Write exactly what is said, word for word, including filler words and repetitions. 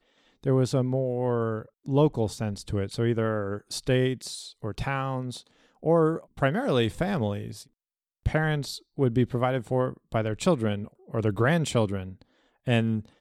there was a more local sense to it. So either states or towns or primarily families. Parents would be provided for by their children or their grandchildren. And